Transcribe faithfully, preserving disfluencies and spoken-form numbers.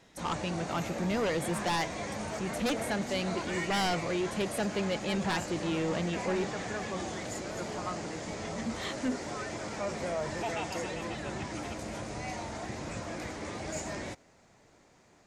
Talking with entrepreneurs is that you take something that you love, or you take something that impacted you, and you, or you.